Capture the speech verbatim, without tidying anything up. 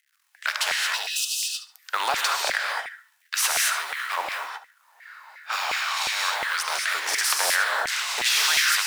and left him there, beside the window. Oh, was not pleased to spare. His shrieks of